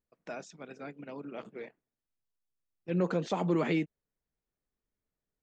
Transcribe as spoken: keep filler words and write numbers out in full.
كنت اسف على ازعاج من اوله لاخره يعني، لانه كان صاحبه الوحيد.